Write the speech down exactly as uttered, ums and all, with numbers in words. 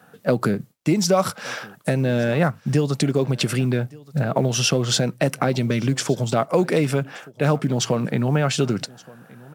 elke dinsdag. En uh, ja, deel natuurlijk ook met je vrienden. Uh, al onze socials zijn at I G N B Lux. Volg ons daar ook even. Daar help je ons gewoon enorm mee als je dat doet.